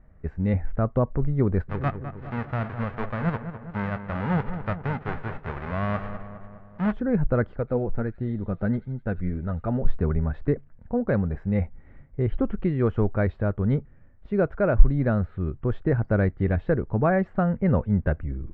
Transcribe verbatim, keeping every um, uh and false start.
ですね、スタートアップ企業ですとか、新サービスの紹介など気になったものを使ってにチョイスしております。面白い働き方をされている方にインタビューなんかもしておりまして、今回もですね、えー、一つ記事を紹介した後に、しがつからフリーランスとして働いていらっしゃる小林さんへのインタビュー